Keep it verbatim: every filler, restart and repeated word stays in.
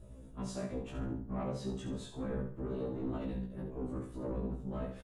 A second turn brought us into a square brilliantly lighted and overflowing with life.